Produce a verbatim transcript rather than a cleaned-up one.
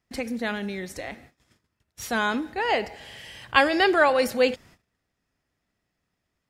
takes me down on New Year's Day? Some. Good. I remember always waking